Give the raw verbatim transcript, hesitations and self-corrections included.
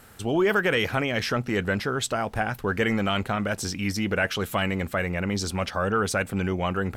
Will we ever get a Honey, I Shrunk the Adventurer style path where getting the non-combats is easy, but actually finding and fighting enemies is much harder, aside from the new wandering